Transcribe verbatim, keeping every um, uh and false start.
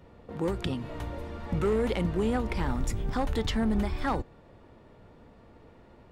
Working. Bird and whale counts help determine the health